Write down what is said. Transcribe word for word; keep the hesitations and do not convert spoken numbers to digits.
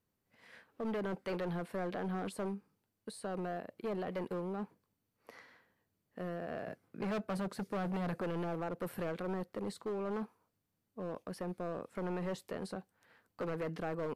Om det är någonting den här föräldern har som, som uh, gäller den unga. Uh, vi hoppas också på att mera kunna närvara på föräldramöten i skolorna. Och, och sen på, från och med hösten så kommer vi att dra igång